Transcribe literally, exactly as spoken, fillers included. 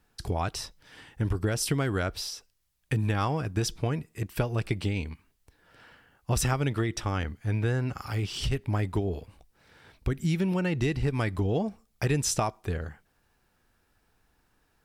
squat and progressed through my reps. And now at this point, it felt like a game. I was having a great time, and then I hit my goal. But even when I did hit my goal, I didn't stop there.